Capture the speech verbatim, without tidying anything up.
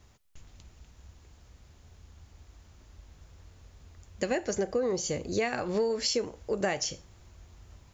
давай познакомимся. Я в общем удачи.